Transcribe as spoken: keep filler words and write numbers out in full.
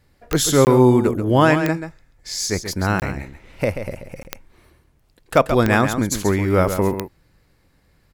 Episode one sixty-nine. Couple announcements for you uh, for